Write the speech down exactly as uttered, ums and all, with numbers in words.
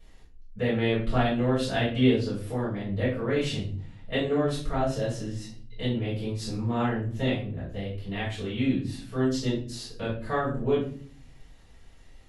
They may apply Norse ideas of form and decoration and Norse processes in making some modern thing that they can actually use. For instance, a carved wood